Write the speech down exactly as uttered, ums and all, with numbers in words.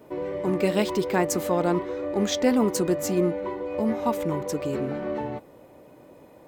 um Gerechtigkeit zu fordern, um Stellung zu beziehen, um Hoffnung zu geben.